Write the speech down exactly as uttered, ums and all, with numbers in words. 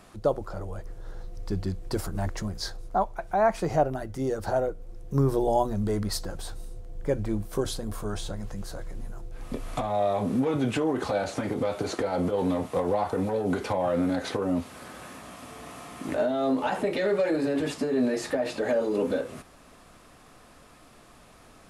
Double cutaway to do different neck joints. Now, I actually had an idea of how to move along in baby steps. Got to do first thing first, second thing second, you know. Uh, what did the jewelry class think about this guy building a, a rock and roll guitar in the next room? Um, I think everybody was interested and they scratched their head a little bit.